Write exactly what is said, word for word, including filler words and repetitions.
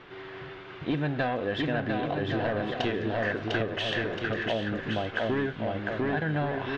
Even though there's gonna be there's a lot of give, give, give shit on my crew, my crew. I don't know